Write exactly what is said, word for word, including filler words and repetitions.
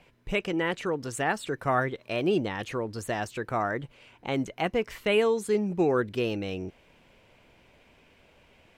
Pick a natural disaster card, any natural disaster card, and epic fails in board gaming.